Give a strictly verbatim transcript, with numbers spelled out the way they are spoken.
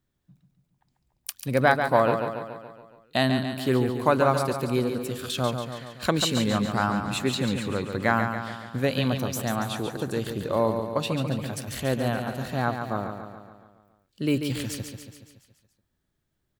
לגבי הכל, אין, כאילו, כל דבר שאתה תגיד, אתה צריך לחשוב חמישים מיליון פעם בשביל שמישהו לא ייפגע, ואם אתה עושה משהו, אתה צריך לדאוג, או שאם אתה נכנס לחדר, אתה חייב כבר להתייחס לזה.